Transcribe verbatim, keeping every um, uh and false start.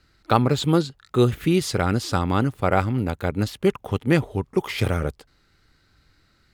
کمرس منٛز کٲفی سرٛانہٕ سامان فراہم نہٕ کرنس پیٹھ کھوٚت مےٚ ہوٹلُک شرارت۔